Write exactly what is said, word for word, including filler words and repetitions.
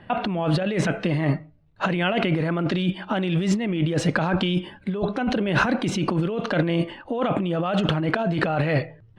पर्याप्त मुआवजा ले सकते हैं। हरियाणा के गृह मंत्री अनिल विज ने मीडिया से कहा कि लोकतंत्र में हर किसी को विरोध करने और अपनी आवाज उठाने का अधिकार है।